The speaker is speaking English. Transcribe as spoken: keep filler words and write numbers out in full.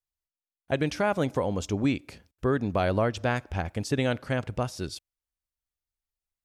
I'd been traveling for almost a week, burdened by a large backpack and sitting on cramped buses.